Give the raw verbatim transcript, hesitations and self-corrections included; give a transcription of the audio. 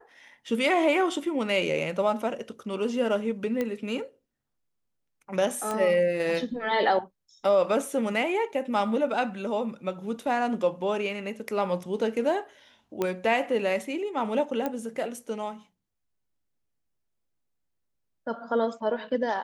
شوفيها هي وشوفي منايا، يعني طبعا فرق تكنولوجيا رهيب بين الاتنين. بس اه، اه هشوف منى الاول. آه، بس منايا كانت معمولة بقى اللي هو مجهود فعلا جبار، يعني ان هي تطلع مظبوطة كده. وبتاعة العسيلي معمولة كلها بالذكاء الاصطناعي. طب خلاص هروح كده